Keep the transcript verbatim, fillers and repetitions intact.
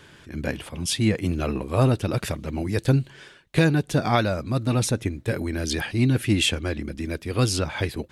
الأنباء الفرنسية إن الغارة الأكثر دموية كانت على مدرسة تأوي نازحين في شمال مدينة غزة، حيث